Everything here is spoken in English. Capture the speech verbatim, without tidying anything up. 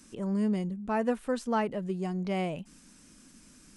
illumined by the first light of the young day.